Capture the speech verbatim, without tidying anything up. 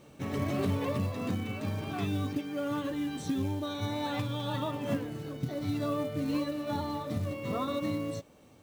can run into my arms. Hey, don't be alone.